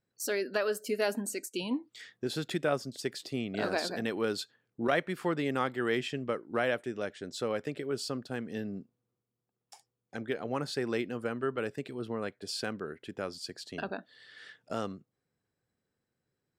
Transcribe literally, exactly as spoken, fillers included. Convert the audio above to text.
Sorry, that was two thousand sixteen? This was two thousand sixteen, yes. Okay, okay. And it was right before the inauguration, but right after the election. So I think it was sometime in, I'm I want to say late November, but I think it was more like December two thousand sixteen. Okay. Um,